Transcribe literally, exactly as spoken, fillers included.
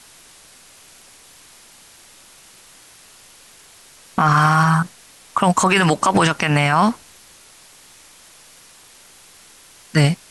아, 그럼 거기는 못 가보셨겠네요. 네.